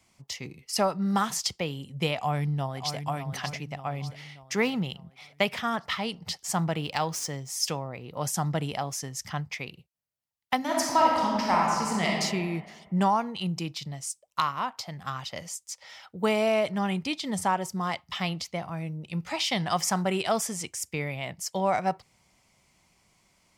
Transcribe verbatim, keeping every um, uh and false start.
too. So it must be their own knowledge, own their own knowledge, country, their own, own dreaming. They can't paint somebody else's story or somebody else's country. And that's quite a contrast, isn't it, to non-Indigenous art and artists, where non-Indigenous artists might paint their own impression of somebody else's experience or of a